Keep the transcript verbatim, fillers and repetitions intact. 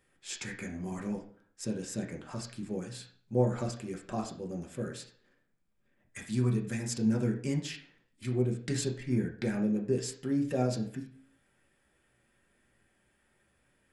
"Stricken mortal," said a second husky voice, more husky if possible than the first. "If you had advanced another inch, you would have disappeared down an abyss three thousand feet